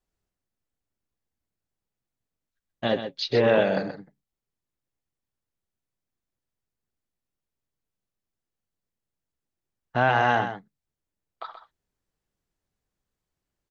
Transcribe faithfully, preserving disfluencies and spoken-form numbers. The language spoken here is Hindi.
अच्छा। हाँ हाँ।